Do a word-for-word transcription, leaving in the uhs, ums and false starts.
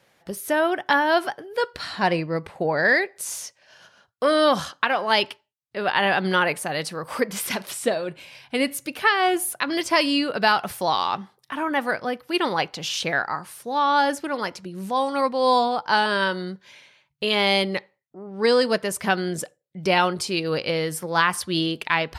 episode of the Putty Report. Ugh, I don't like, I'm not excited to record this episode. And it's because I'm going to tell you about a flaw. I don't ever, like, we don't like to share our flaws. We don't like to be vulnerable. Um, and really what this comes down to is last week I